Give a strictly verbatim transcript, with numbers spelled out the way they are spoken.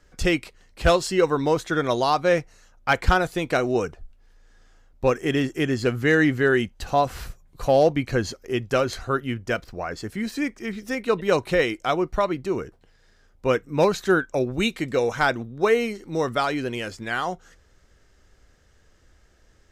take Kelce over Mostert and Olave? I kind of think I would. But it is it is a very, very tough call because it does hurt you depth-wise. If you think if you think you'll be okay, I would probably do it. But Mostert a week ago had way more value than he has now.